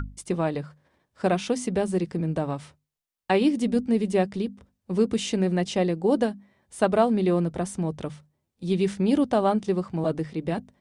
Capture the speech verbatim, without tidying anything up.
фестивалях, хорошо себя зарекомендовав. А их дебютный видеоклип, выпущенный в начале года, собрал миллионы просмотров, явив миру талантливых молодых ребят,